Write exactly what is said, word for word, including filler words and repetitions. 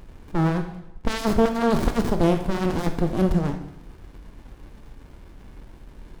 Or, there is no necessity for an active intellect.